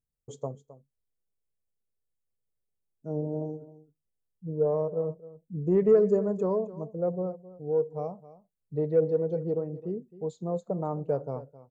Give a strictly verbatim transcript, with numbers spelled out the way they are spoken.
पूछता हूँ। अम्म, यार डीडीएलजे में जो मतलब वो था, डीडीएलजे में जो हीरोइन थी उसमें उसका नाम क्या था?